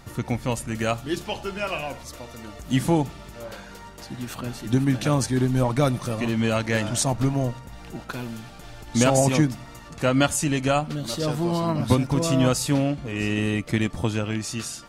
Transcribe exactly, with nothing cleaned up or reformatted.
On fait confiance les gars. Mais il se porte bien la rap, il se porte bien. Il faut. Ouais. C'est du frais, c'est deux mille quinze que les meilleurs gagnent frère. Que hein. les meilleurs gagnent. Tout simplement. Au calme. Merci. Sans rancune. En tout cas, merci les gars. Merci, merci à vous. Hein, merci Bonne continuation toi. Et que les projets réussissent.